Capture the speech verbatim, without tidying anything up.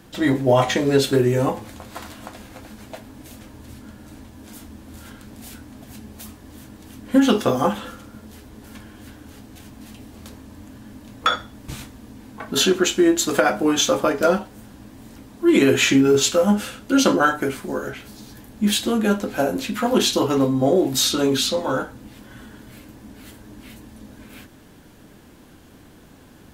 to be watching this video. Here's a thought. The super speeds, the fat boys, stuff like that. Reissue this stuff. There's a market for it. You've still got the patents. You probably still have the molds sitting somewhere.